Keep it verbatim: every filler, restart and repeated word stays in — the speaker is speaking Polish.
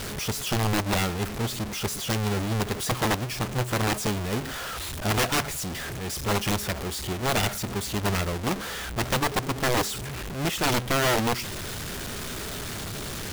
w przestrzeni medialnej, w polskiej przestrzeni, nazwijmy to psychologiczno-informacyjnej, reakcji społeczeństwa polskiego, reakcji polskiego narodu na tego typu pomysły. Myślę, że to już